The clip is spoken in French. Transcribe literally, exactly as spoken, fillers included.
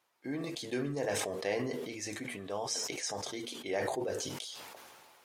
Une qui domina la fontaine exécute une danse excentrique et acrobatique.